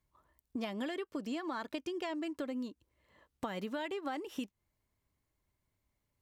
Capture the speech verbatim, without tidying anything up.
ഞങ്ങളൊരു പുതിയ marketing campaign തുടങ്ങി. പരിപാടി വൻ ഹിറ്റ്